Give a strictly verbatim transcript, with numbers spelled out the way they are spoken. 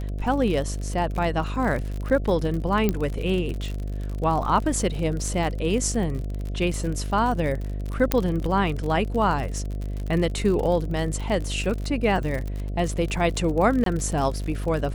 Peleus sat by the hearth, crippled and blind with age, while opposite him sat Aeson, Jason's father, crippled and blind likewise, and the two old men's heads shook together as they tried to warm themselves before the